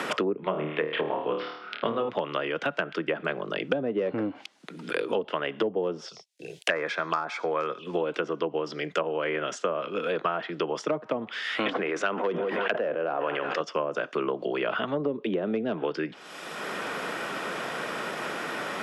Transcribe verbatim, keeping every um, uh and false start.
túr, van itt egy csomagod. Mondom, honnan jött? Hát nem tudják megmondani. Bemegyek, hmm. ott van egy doboz, teljesen máshol volt ez a doboz, mint ahol én azt a másik dobozt raktam, hmm. és nézem, hogy, hogy hát erre rá van nyomtatva az Apple logója. Hát mondom, ilyen még nem volt, hogy